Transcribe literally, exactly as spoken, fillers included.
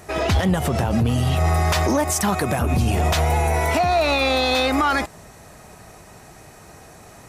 Enough about me. Let's talk about you. Hey, Monica.